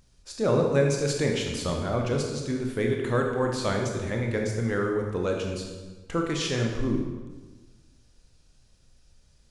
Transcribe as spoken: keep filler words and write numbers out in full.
Still, it lends distinction somehow, just as do the faded cardboard signs that hang against the mirror with the legends, Turkish shampoo,